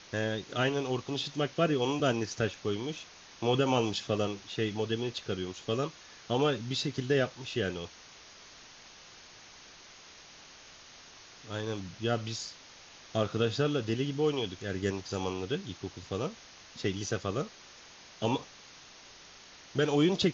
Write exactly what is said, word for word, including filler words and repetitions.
Ee, aynen Orkun Işıtmak var ya, onun da annesi taş koymuş. Modem almış falan, şey modemini çıkarıyormuş falan. Ama bir şekilde yapmış yani o. Aynen ya, biz arkadaşlarla deli gibi oynuyorduk ergenlik zamanları, ilkokul falan, şey lise falan. Ama ben oyun çek